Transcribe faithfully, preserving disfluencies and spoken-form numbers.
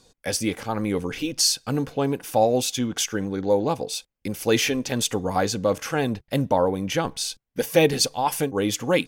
As the economy overheats, unemployment falls to extremely low levels. Inflation tends to rise above trend, and borrowing jumps. The Fed has often raised rates